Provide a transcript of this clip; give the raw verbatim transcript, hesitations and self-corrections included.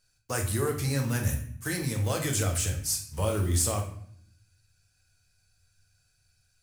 like European linen, premium luggage options, buttery soft